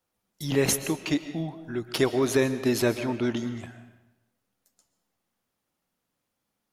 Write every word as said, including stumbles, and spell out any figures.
Il est stocké où, le kérosène des avions de ligne?